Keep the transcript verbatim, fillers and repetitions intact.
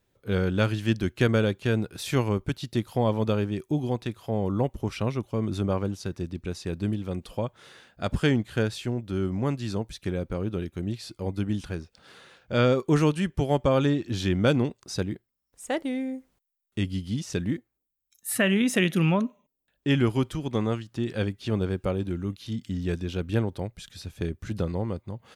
euh, l'arrivée de Kamala Khan sur euh, petit écran avant d'arriver au grand écran l'an prochain. Je crois The Marvels a été déplacé à deux mille vingt-trois, après une création de moins de dix ans, puisqu'elle est apparue dans les comics en deux mille treize. Euh, aujourd'hui, pour en parler, j'ai Manon, salut. Salut. Et Guigui, salut. Salut, salut tout le monde. Et le retour d'un invité avec qui on avait parlé de Loki il y a déjà bien longtemps, puisque ça fait plus d'un an maintenant.